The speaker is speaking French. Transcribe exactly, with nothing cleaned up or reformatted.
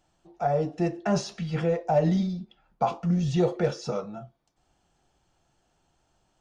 a été inspiré à Lee par plusieurs personnes.